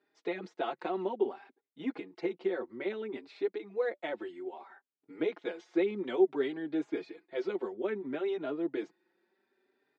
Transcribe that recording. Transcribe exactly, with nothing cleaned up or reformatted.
Stamps dot com mobile app. You can take care of mailing and shipping wherever you are. Make the same no-brainer decision as over one million other businesses.